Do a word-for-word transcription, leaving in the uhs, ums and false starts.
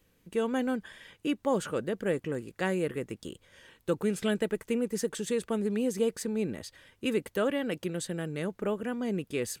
δικαιωμένων υπόσχονται προεκλογικά οι εργατικοί. Το Queensland επεκτείνει τις εξουσίες πανδημίας για έξι μήνες. Η Βικτόρια ανακοίνωσε ένα νέο πρόγραμμα ενοικίασης